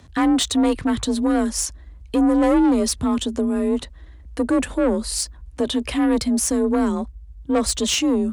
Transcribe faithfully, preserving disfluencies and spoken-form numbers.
And to make matters worse, in the loneliest part of the road, the good horse, that had carried him so well, lost a shoe.